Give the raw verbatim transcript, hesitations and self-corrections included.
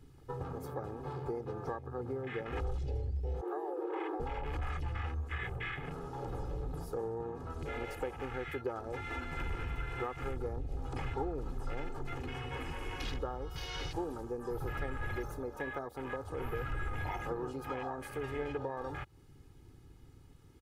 That's fine. Okay, then drop it right here again. So, I'm expecting her to die. Drop her again. Boom. And she dies. Boom. And then there's a ten. It's my ten thousand bucks right there. I release my monsters here in the bottom.